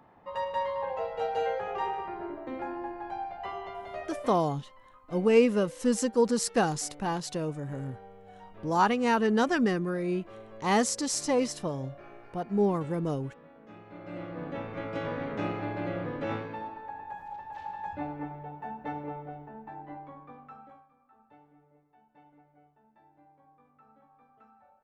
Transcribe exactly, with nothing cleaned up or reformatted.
The thought, a wave of physical disgust passed over her, blotting out another memory as distasteful but more remote.